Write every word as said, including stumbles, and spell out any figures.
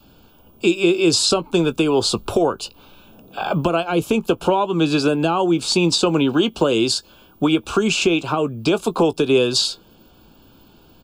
is something that they will support. Uh, but I, I think the problem is, is that now we've seen so many replays, we appreciate how difficult it is